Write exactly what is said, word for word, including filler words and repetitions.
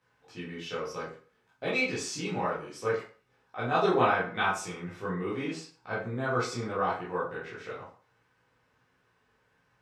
T V shows. Like, I need to see more of these. Like, another one I've not seen from movies, I've never seen the Rocky Horror Picture Show.